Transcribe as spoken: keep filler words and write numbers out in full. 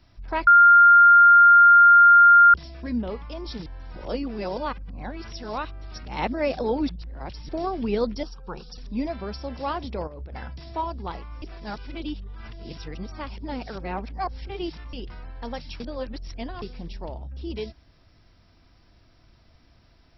remote engine, four-wheel four-wheel disc brakes, universal garage door opener, fog lights, electric control, heated